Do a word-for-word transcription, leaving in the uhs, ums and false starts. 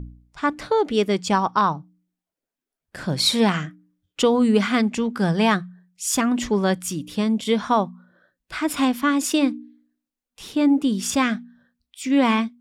他特别的骄傲。可是啊，周瑜和诸葛亮相处了几天之后，他才发现天底下居然